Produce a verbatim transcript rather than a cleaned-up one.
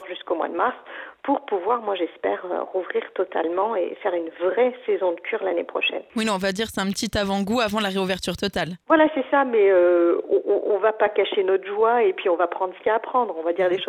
jusqu'au mois de mars pour pouvoir, moi j'espère, rouvrir totalement et faire une vraie saison de cure l'année prochaine. Oui, non, on va dire c'est un petit avant-goût avant la réouverture totale. Voilà, c'est ça, mais euh, on ne va pas cacher notre joie et puis on va prendre ce qu'il y a à prendre, on va dire les choses.